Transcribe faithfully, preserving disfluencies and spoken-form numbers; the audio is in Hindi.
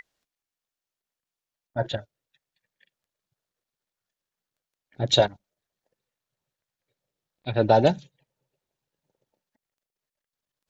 अच्छा। अच्छा। अच्छा दादा।